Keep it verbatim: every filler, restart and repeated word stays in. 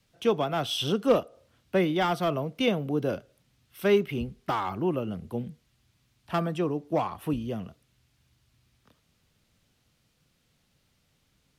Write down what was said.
就把那十个被押沙龙玷污的妃嫔打入了冷宫，他们就如寡妇一样了。